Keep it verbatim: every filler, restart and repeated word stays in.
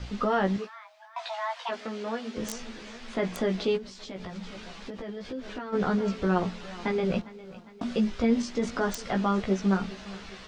God, we are here from knowing this, said Sir James Chetham, with a little frown on his brow and an intense disgust about his mouth.